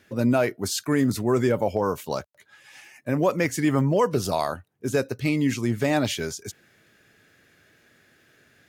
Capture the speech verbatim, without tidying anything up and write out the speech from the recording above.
the night with screams worthy of a horror flick. And what makes it even more bizarre is that the pain usually vanishes.